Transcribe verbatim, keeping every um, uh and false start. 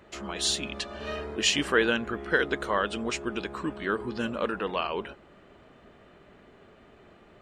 from my seat. Le Chiffre then prepared the cards and whispered to the croupier, who then uttered aloud,